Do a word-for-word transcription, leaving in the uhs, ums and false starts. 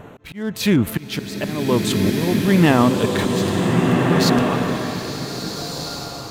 Pure two features Antelope's world-renowned acoustic